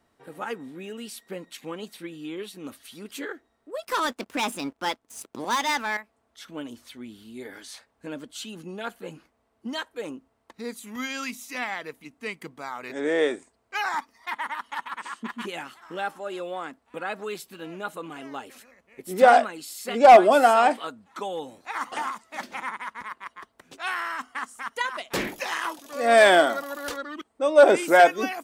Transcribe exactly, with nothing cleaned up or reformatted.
Have I really spent twenty-three years in the future? We call it the present, but splatover. twenty-three years, and I've achieved nothing. Nothing. It's really sad if you think about it. It is. Yeah, laugh all you want, but I've wasted enough of my life. It's you time got, I set you got one eye. a goal. Stop it! Yeah. Don't let her slap you.